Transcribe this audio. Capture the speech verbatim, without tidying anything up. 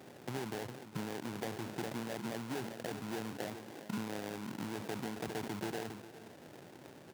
wybór i zobaczyć, która jest objęta, jest objęta procedurą